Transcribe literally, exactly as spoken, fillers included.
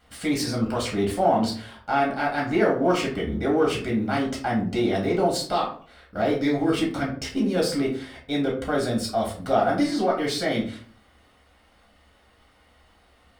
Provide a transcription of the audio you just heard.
faces and prostrate forms, and, and, and they are worshiping. They're worshiping night and day, and they don't stop, right? They worship continuously in the presence of God. And this is what they're saying.